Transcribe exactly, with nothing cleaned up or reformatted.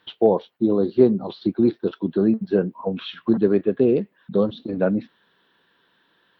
esports i la gent, els ciclistes que utilitzen el circuit de B T T, doncs tindran